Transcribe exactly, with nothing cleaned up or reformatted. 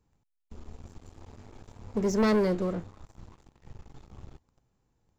Безманная дура.